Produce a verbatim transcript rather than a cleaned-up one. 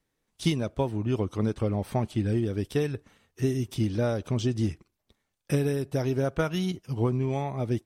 Qui n'a pas voulu reconnaître l'enfant qu'il a eu avec elle et qui l'a congédié? Elle est arrivée à Paris, renouant avec